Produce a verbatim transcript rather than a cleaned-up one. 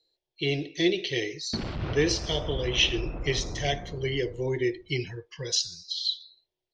In any case, this appellation is tactfully avoided in her presence.